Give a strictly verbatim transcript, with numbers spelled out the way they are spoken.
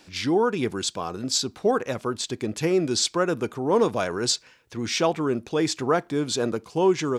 Majority of respondents support efforts to contain the spread of the coronavirus through shelter-in-place directives and the closure of